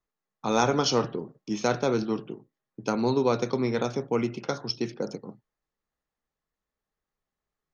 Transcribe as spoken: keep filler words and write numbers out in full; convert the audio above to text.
Alarma sortu, gizartea beldurtu, eta modu bateko migrazio-politika justifikatzeko.